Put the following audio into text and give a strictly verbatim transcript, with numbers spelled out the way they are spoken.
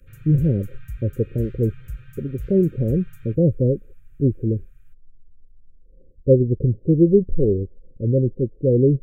You have, I said frankly, but at the same time, as I felt, brutally. There was a considerable pause, and then he said slowly,